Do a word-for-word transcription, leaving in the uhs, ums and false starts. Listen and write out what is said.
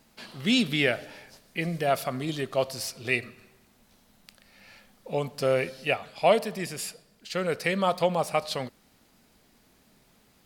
wie wir in der Familie Gottes leben. Und äh, ja, heute dieses schöne Thema, Thomas hat schon